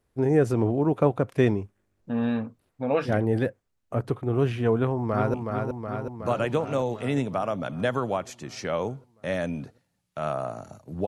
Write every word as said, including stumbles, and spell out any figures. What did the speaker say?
ان هي زي ما بيقولوا كوكب تاني. امم تكنولوجيا. يعني لا، التكنولوجيا ولهم عادات. لهم عادات لهم عادات But I don't know anything about him. I've never watched his show. And uh,